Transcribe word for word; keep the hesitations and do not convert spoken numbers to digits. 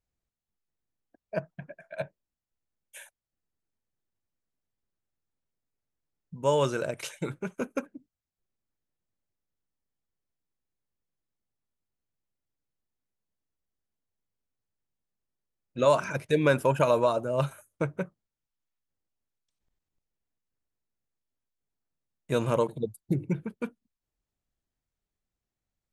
بوظ الاكل. لو حاجتين ما ينفعوش على بعض، اه. يا نهار ابيض.